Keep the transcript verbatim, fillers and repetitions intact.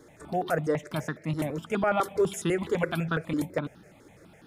को एडजस्ट कर सकते हैं। उसके बाद आपको सेव के बटन पर क्लिक करना